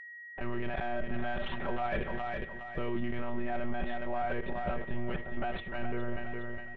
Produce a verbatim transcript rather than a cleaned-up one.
And we're gonna add a mesh collide, collide, so you can only add a mesh collide to something with mesh render.